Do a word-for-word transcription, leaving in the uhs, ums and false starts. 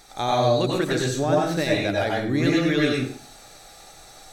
I'll look for this one thing that I really, really